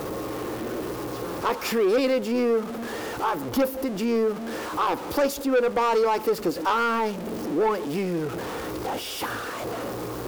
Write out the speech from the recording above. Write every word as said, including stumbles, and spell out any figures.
I created you. I've gifted you. I've placed you in a body like this because I want you to shine.